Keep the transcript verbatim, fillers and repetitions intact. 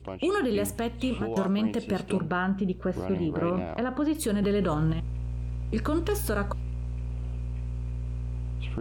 Uno degli aspetti maggiormente perturbanti di questo libro è la posizione delle donne. Il contesto racconta